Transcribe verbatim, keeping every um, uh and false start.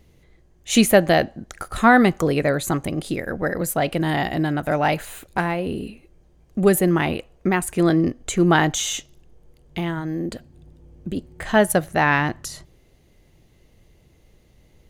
she said that karmically there was something here where it was like in a in another life I was in my masculine too much, and because of that